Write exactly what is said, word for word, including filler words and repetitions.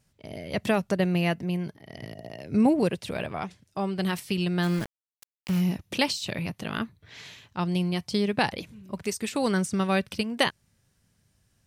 Jag pratade med min eh, mor, tror jag det var, om den här filmen eh, Pleasure heter det, va? Av Ninja Tyrberg. Mm. Och diskussionen som har varit kring den.